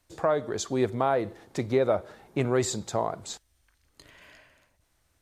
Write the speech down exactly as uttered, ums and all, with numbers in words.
progress we have made together in recent times.